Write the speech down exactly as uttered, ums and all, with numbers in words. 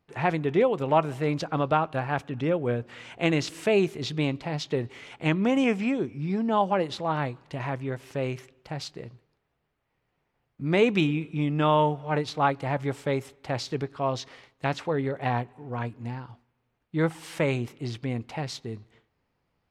having to deal with a lot of the things I'm about to have to deal with, and his faith is being tested. And many of you, you know what it's like to have your faith tested. Maybe you know what it's like to have your faith tested because that's where you're at right now. Your faith is being tested